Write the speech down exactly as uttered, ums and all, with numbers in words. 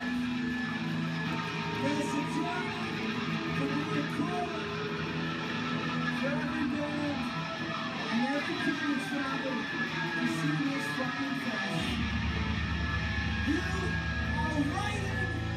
Ladies and gentlemen, can we record for every band and every kid who's traveled to see this fucking fest? You are right.